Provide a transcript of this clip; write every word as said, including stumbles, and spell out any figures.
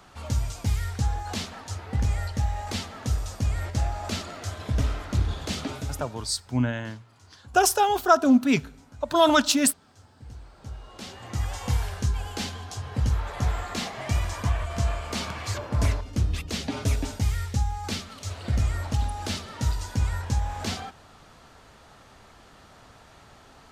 Asta vor spune, dar stai mă frate un pic, până la urmă ce este?